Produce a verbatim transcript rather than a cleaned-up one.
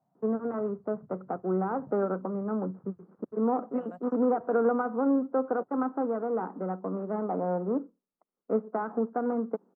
tiene una vista espectacular, te lo recomiendo muchísimo. Y, y mira, pero lo más bonito, creo que más allá de la, de la comida en Valladolid, está justamente